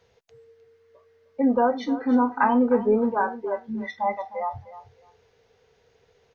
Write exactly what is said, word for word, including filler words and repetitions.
Im Deutschen können auch einige wenige Athleten gesteigert werden.